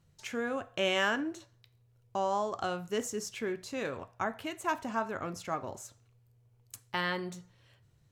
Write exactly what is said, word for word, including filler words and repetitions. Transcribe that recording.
true, and all of this is true too. Our kids have to have their own struggles. And